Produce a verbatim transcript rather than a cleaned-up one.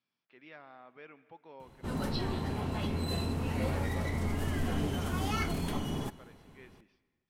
Quería ver un poco... Que me parece, ¿qué decís?